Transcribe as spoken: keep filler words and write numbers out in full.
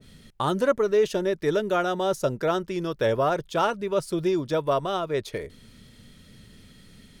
આંધ્ર પ્રદેશ અને તેલંગાણામાં સંક્રાંતિનો તહેવાર ચાર દિવસ સુધી ઉજવવામાં આવે છે.